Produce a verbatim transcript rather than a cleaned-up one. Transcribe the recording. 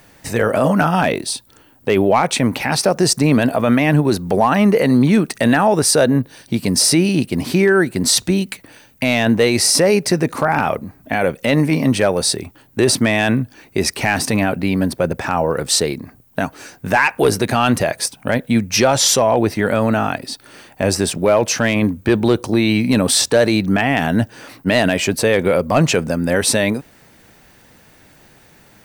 With their own eyes, they watch him cast out this demon of a man who was blind and mute, and now all of a sudden he can see, he can hear, he can speak. And they say to the crowd, out of envy and jealousy, this man is casting out demons by the power of Satan. Now, that was the context, right? You just saw with your own eyes as this well-trained, biblically, you know, studied man, men, I should say, a bunch of them there saying,